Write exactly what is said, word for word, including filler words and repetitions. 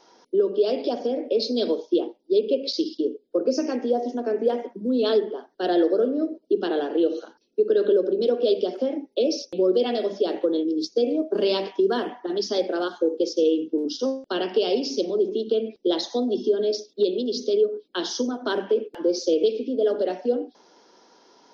lo que hay que hacer es negociar y hay que exigir, porque esa cantidad es una cantidad muy alta para Logroño y para La Rioja. Yo creo que lo primero que hay que hacer es volver a negociar con el Ministerio, reactivar la mesa de trabajo que se impulsó para que ahí se modifiquen las condiciones y el Ministerio asuma parte de ese déficit de la operación.